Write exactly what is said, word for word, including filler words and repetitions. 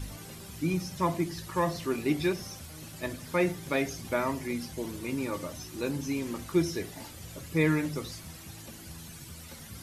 These topics cross religious and faith-based boundaries for many of us. Lindsay Makusik, a parent of